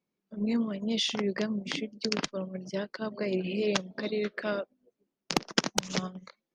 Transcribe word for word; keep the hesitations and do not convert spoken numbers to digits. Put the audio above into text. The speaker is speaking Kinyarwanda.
Bamwe mu banyeshuri biga mu ishuri ry'ubuforomo rya Kabgayi riherereye mu karere ka Muhanga